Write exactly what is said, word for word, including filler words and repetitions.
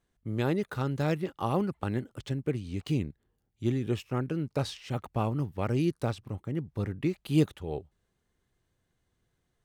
میانہِ خانٛدارنہِ آو نہٕ پننین أچھن پیٹھ یقین ییٚلہ ریسٹورانٹن تس شک پاونہٕ ورٲیی تس برٛونٛہہ کنہ برتھ ڈے کیک تھوو۔